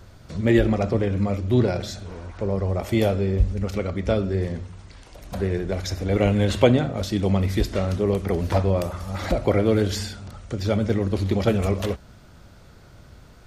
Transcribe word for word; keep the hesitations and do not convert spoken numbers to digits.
medias maratones más duras por la orografía de, de nuestra capital, de, de, de las que se celebran en España. Así lo manifiesta, yo lo he preguntado a, a corredores precisamente en los dos últimos años.